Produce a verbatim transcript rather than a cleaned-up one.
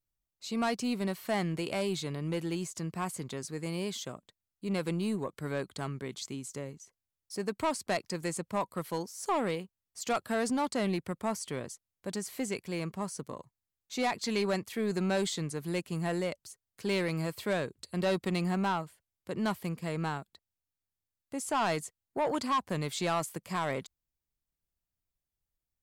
She might even offend the Asian and Middle Eastern passengers within earshot. You never knew what provoked umbrage these days. So the prospect of this apocryphal "sorry" struck her as not only preposterous, but as physically impossible. She actually went through the motions of licking her lips, clearing her throat, and opening her mouth, but nothing came out. Besides, what would happen if she asked the carriage